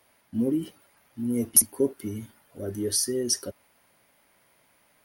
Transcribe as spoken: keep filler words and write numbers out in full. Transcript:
muri umwepiskopi wa diyosezi gatolika